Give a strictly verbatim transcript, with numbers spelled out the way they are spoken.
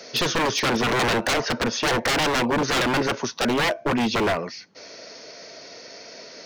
Aquestes solucions ornamentals s'aprecien encara en alguns elements de fusteria originals.